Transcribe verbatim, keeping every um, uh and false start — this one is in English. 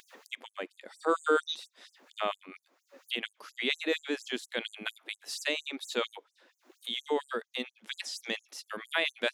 people might get hurt. Um, you know, creative is just going to not be the same. So your investment, or my investment